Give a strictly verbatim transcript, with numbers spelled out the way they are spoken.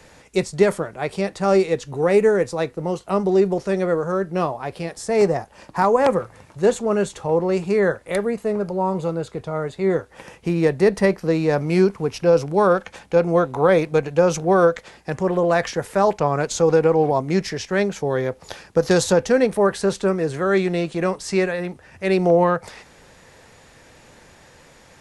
It's different. I can't tell you it's greater, it's like the most unbelievable thing I've ever heard. No, I can't say that. However, this one is totally here. Everything that belongs on this guitar is here. He uh, did take the uh, mute, which does work, doesn't work great, but it does work, and put a little extra felt on it so that it'll uh, mute your strings for you. But this uh, tuning fork system is very unique. You don't see it any anymore.